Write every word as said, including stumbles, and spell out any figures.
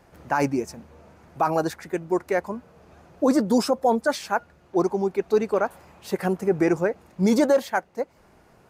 দায় দিয়েছেন। বাংলাদেশ ক্রিকেট বোর্ডকে এখন ওই যে দুশো পঞ্চাশ ষাট ওরকম উইকেট তৈরি করা, সেখান থেকে বের হয়ে নিজেদের স্বার্থে